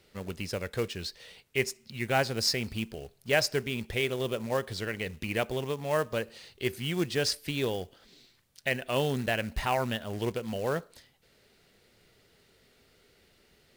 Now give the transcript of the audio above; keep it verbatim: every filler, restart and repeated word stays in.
with these other coaches, it's you guys are the same people. Yes, they're being paid a little bit more because they're going to get beat up a little bit more. But if you would just feel and own that empowerment a little bit more,